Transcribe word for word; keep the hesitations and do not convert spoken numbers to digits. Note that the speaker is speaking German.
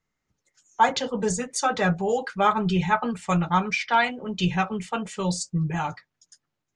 Weitere Besitzer der Burg waren die Herren von Ramstein und die Herren von Fürstenberg.